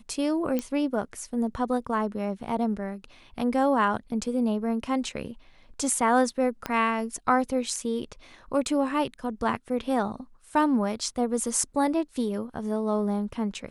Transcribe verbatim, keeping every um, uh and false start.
two or three books from the Public Library of Edinburgh and go out into the neighbouring country, to Salisbury Crags, Arthur's Seat, or to a height called Blackford Hill, from which there was a splendid view of the lowland country.